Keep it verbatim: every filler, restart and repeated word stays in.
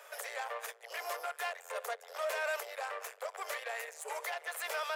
Mira, y mi mundo dari sapati no la mira, no kumira es ugate sina